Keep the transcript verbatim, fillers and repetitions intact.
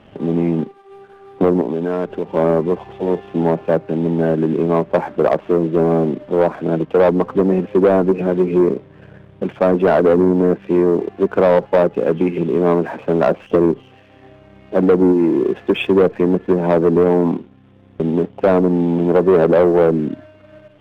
المؤمنين والمؤمنات، وبالخصوص مواساة منا للإمام صاحب العصر والزمان، روحنا لتراب مقدمه الفداء بهذه الفاجعة الأليمة في ذكرى وفاة أبيه الإمام الحسن العسكري الذي استشهد في مثل هذا اليوم من الثامن من ربيع الأول